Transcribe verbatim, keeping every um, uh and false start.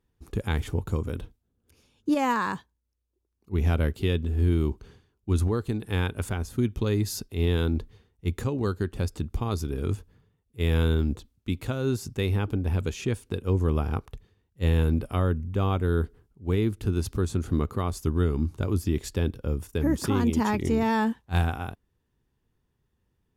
to actual COVID. Yeah. We had our kid who was working at a fast food place, and a coworker tested positive, and because they happened to have a shift that overlapped, and our daughter waved to this person from across the room, that was the extent of them Her seeing contact, each other. Yeah. Uh,